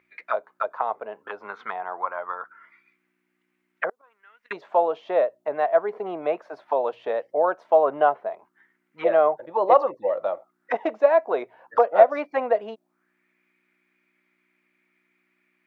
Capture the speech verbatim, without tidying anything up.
a, a competent businessman or whatever, everybody knows that he's full of shit and that everything he makes is full of shit or it's full of nothing. You yeah. know, and people love him for it, though. Exactly. It's but nuts. Everything that he